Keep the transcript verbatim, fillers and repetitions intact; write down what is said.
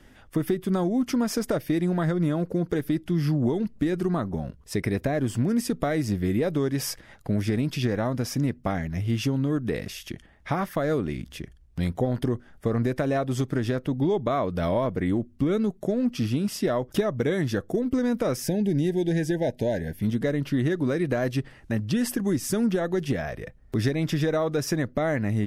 foi feito na última sexta-feira em uma reunião com o prefeito João Pedro Magon, secretários municipais e vereadores, com o gerente-geral da Sanepar na região Nordeste, Rafael Leite. No encontro, foram detalhados o projeto global da obra e o plano contingencial que abrange a complementação do nível do reservatório, a fim de garantir regularidade na distribuição de água diária. O gerente-geral da Sanepar na região